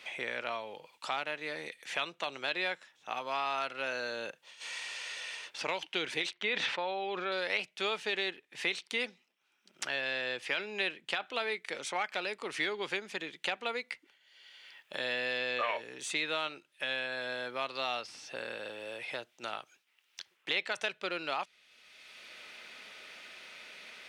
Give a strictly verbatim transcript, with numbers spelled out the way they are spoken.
hér á, hvar er ég, Fjandanum er ég, það var uh, Þróttur Fylkir, fór eitt tvö fyrir Fylki, uh, Fjölnir Keflavík, svaka leikur, fjögur fimm fyrir Keflavík, uh, síðan uh, var það uh, hérna, Blikastelpur unnu af